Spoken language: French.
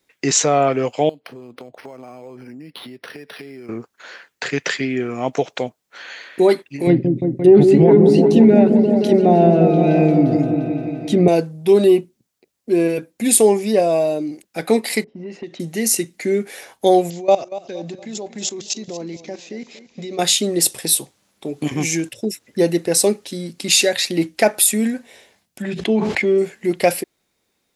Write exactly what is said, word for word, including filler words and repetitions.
et ça leur rampe, heu, donc voilà un revenu qui est très, très, heu, très, très, heu, important. Oui, oui. Et aussi aussi qui m'a qui m'a, hem, qui m'a donné, heu, plus envie à, mmh, à concrétiser cette idée, c'est qu'on voit, heu, de plus en plus aussi dans les cafés des machines Nespresso. Donc Mmh mh. je trouve qu'il y a des personnes qui qui cherchent les capsules plutôt que le café.